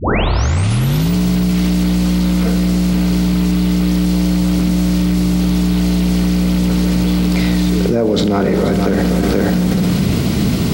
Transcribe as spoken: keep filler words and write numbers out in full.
That was naughty right there, right there.